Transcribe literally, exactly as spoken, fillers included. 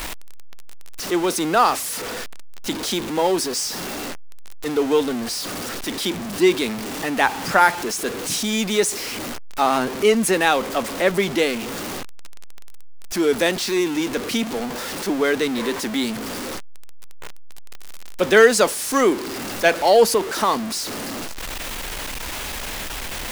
It was enough to keep Moses in the wilderness, to keep digging, and that practice, the tedious uh, ins and out of every day, to eventually lead the people to where they needed to be. But there is a fruit that also comes